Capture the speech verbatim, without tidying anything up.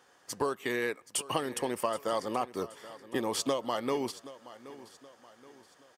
It's Burkhead, one hundred twenty-five thousand, not to, you know, snub my nose.